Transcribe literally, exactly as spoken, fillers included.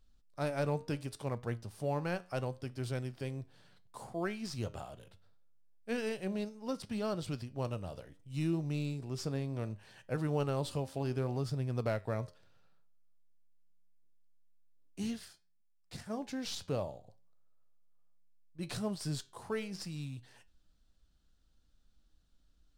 I, I don't think it's going to break the format. I don't think there's anything crazy about it. I, I mean, let's be honest with one another. You, me, listening, and everyone else, hopefully they're listening in the background. If Counterspell becomes this crazy